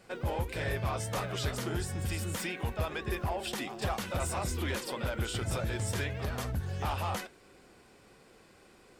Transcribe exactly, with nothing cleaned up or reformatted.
Okay, was dann? Du schenkst mir höchstens diesen Sieg und damit den Aufstieg. Tja, das hast du jetzt von deinem Beschützerinstinkt. Aha.